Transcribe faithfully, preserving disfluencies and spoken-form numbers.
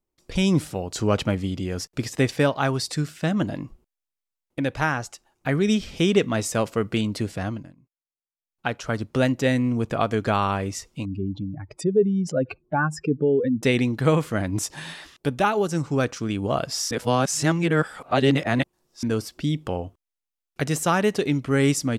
painful to watch my videos because they felt I was too feminine. In the past, I really hated myself for being too feminine. I tried to blend in with the other guys, engaging in activities like basketball and dating girlfriends. But that wasn't who I truly was. If I was younger, I didn't and those people. I decided to embrace my